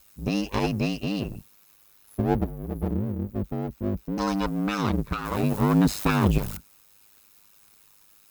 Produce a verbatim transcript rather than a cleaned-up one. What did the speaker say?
B A D E. Feeling of melancholy or nostalgia.